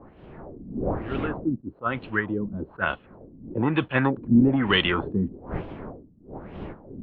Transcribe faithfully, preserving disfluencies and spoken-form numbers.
You're listening to Sykes Radio S F, an independent community radio station.